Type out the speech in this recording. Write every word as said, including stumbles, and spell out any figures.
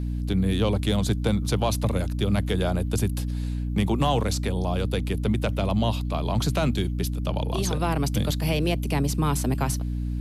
niin jollakin on sitten se vastareaktio näköjään, että sitten niin kuin naureskellaan jotenkin, että mitä täällä mahtaillaan. Onko se tämän tyyppistä tavallaan? Ihan se? Varmasti, niin. Koska hei, miettikää missä maassa me kasvamme.